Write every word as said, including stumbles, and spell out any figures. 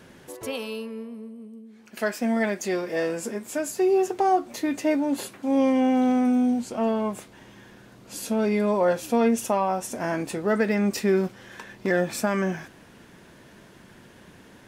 First thing we're going to do is, it says to use about two tablespoons of soyu or soy sauce and to rub it into your salmon.